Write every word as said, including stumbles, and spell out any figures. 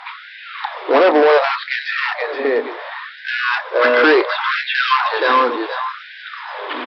Whenever one of those gets, gets hit, uh, creates challenges.